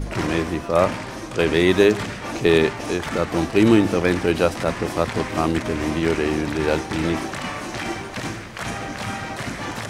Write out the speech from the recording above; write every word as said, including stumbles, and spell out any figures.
Un mesi fa prevede che è stato un primo intervento, è già stato fatto tramite l'invio degli alpini